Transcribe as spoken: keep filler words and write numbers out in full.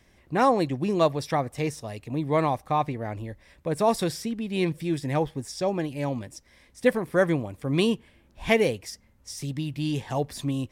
Not only do we love what Strava tastes like, and we run off coffee around here, but it's also C B D infused and helps with so many ailments. It's different for everyone. For me, headaches, C B D helps me